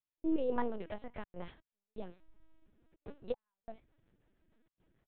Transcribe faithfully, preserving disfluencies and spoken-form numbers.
พรุ่งนี้มันวันหยุดราชการนะอย่างยาวเลย